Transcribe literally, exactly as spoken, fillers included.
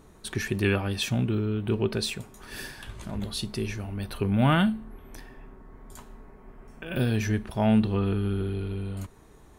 parce que je fais des variations de, de rotation. En densité, je vais en mettre moins. Euh, je vais prendre... Euh,